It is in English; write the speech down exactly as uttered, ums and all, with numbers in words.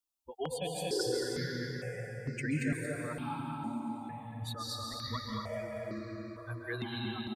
but also just the dreams are hard. So what you do, I'm really